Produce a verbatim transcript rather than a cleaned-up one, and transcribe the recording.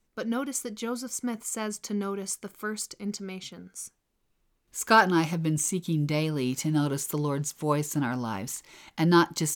But notice that Joseph Smith says to notice the first intimations. Scott and I have been seeking daily to notice the Lord's voice in our lives, and not just